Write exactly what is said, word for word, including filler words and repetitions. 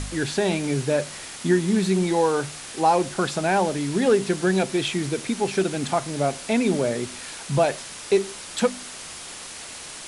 you're saying is that you're using your loud personality really to bring up issues that people should have been talking about anyway, but it took